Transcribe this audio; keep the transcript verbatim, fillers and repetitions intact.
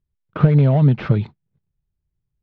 craniometry.